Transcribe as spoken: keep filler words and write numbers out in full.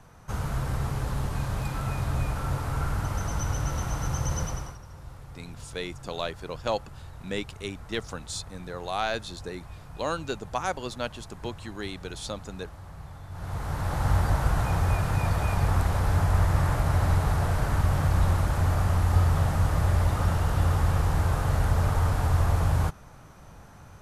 Faith to life. It'll help make a difference in their lives as they learn that the Bible is not just a book you read, but it's something that